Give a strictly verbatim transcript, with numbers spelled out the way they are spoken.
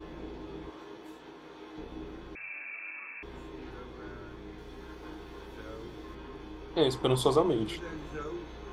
É, esperançosamente.